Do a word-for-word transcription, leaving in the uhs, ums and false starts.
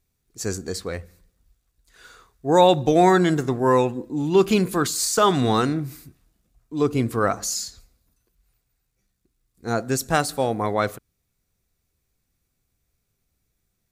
He says it this way. We're all born into the world looking for someone looking for us. Uh, this past fall, my wife